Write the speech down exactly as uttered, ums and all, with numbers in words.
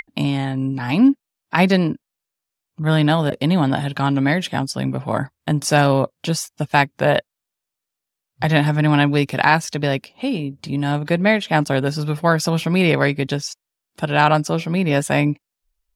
nine. I didn't really know that anyone that had gone to marriage counseling before. And so just the fact that I didn't have anyone we could ask to be like, hey, do you know of a good marriage counselor? This was before social media where you could just put it out on social media saying,